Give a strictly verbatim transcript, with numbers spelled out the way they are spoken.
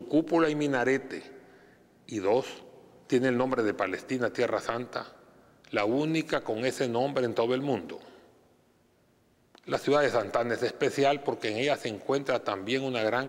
cúpula y minarete, y dos, tiene el nombre de Palestina, Tierra Santa, la única con ese nombre en todo el mundo. La ciudad de Santana es especial porque en ella se encuentra también una gran